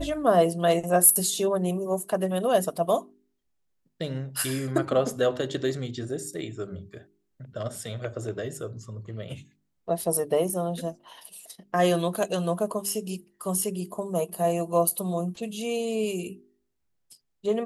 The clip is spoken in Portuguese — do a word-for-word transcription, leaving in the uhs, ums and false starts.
demais, mas assistir o anime eu vou ficar devendo essa, tá bom? Sim, e Macross Delta é de dois mil e dezesseis, amiga. Então, assim, vai fazer dez anos ano que vem. Vai fazer dez anos já. Aí eu nunca, eu nunca consegui, consegui com mecha. Eu gosto muito de, de